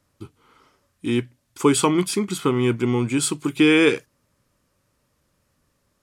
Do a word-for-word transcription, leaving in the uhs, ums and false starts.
E foi só muito simples pra mim abrir mão disso, porque